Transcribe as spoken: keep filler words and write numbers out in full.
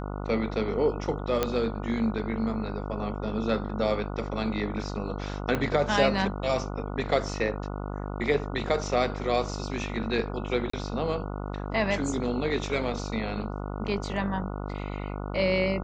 Tabii, tabii. O çok daha özel bir düğünde bilmem ne de falan filan özel bir davette falan giyebilirsin onu. Hani birkaç saat Aynen. rahatsız, birkaç saat birkaç, birkaç saat rahatsız bir şekilde oturabilirsin ama tüm Evet. gün onunla geçiremezsin yani. Geçiremem. Ee,